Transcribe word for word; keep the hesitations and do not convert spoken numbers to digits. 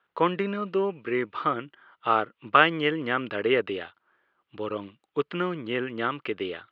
ᱠᱚᱱᱰᱤᱱᱱᱳ ᱫᱚ ᱵᱨᱮᱵᱷᱟᱱ ᱟᱨ ᱵᱟᱭ ᱧᱮᱞ ᱧᱟᱢ ᱫᱟᱲᱮᱭᱟᱫᱮᱭᱟ, ᱵᱚᱨᱚᱝ ᱩᱛᱱᱟᱹᱣ ᱧᱮᱞ ᱧᱟᱢ ᱠᱮᱫᱮᱭᱟ ᱾